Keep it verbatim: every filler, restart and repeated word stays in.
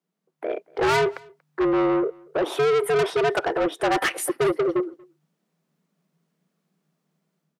で、あの、休日の昼とかでも人がたくさんいる。